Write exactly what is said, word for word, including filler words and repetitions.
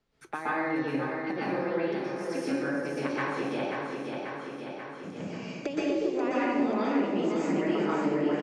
Inspire you. Have a great, super fantastic day. Thank you for riding along with me this morning on the